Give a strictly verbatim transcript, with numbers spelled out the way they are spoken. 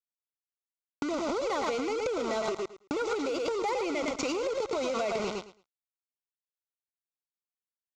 నువ్వు నా వెన్నంటి ఉన్నావు. నువ్వు లేకుండా నేనలా చేయలేకపోయేవాడిని.